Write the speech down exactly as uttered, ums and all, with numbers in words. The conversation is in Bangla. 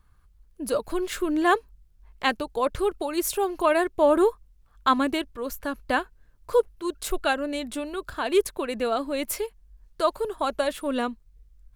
যখন শুনলাম এত কঠোর পরিশ্রম করার পরও আমাদের প্রস্তাবটা খুব তুচ্ছ কারণের জন্য খারিজ করে দেওয়া হয়েছে, তখন হতাশ হলাম।